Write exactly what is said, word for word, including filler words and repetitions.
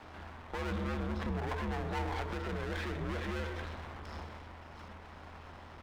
قال الإمام مسلم رحمه الله حدثنا يحيى بن يحيى